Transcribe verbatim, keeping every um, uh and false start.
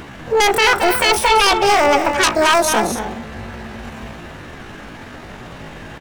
mental and social well-being of the population.